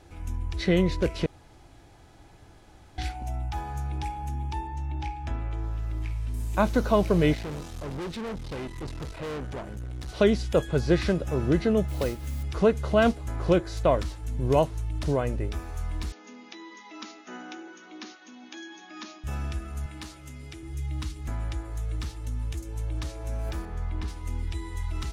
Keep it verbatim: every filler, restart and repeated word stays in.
Change the tip. After confirmation, original plate is prepared blank. Place the positioned original plate. Click clamp, click start. Rough grinding.